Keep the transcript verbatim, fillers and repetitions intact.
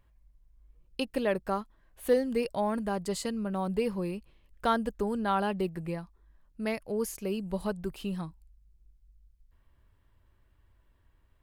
ਇੱਕ ਲੜਕਾ ਫ਼ਿਲਮ ਦੇ ਆਉਣ ਦਾ ਜਸ਼ਨ ਮਨਾਉਂਦੇ ਹੋਏ ਕੰਧ ਤੋਂ ਨਾਲਾਂ ਡਿੱਗ ਗਿਆ। ਮੈਂ ਉਸ ਲਈ ਬਹੁਤ ਦੁਖੀ ਹਾਂ।